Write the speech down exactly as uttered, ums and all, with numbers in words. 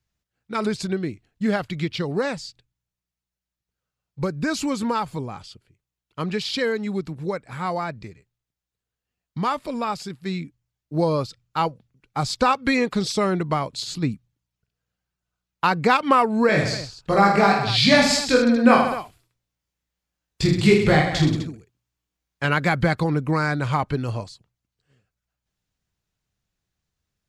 Now listen to me. You have to get your rest. But this was my philosophy. I'm just sharing you with what how I did it. My philosophy was I I stopped being concerned about sleep. I got my rest, but I got just enough to get back to it. And I got back on the grind to hop in the hustle.